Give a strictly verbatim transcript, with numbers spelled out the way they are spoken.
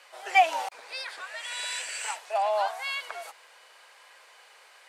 Nej! Bra!